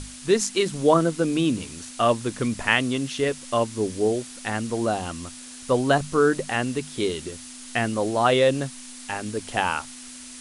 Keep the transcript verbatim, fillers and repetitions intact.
This is one of the meanings of the companionship of the wolf and the lamb, the leopard and the kid, and the lion and the calf.